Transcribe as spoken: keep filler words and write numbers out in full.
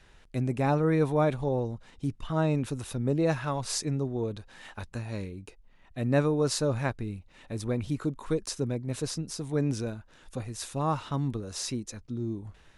In the gallery of Whitehall he pined for the familiar house in the wood at The Hague, and never was so happy as when he could quit the magnificence of Windsor for his far humbler seat at Loo.